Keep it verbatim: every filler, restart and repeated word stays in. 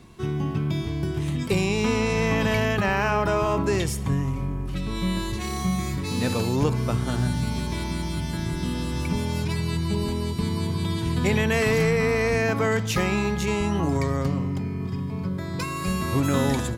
In and out of this thing, never look behind. In an ever-changing world, who knows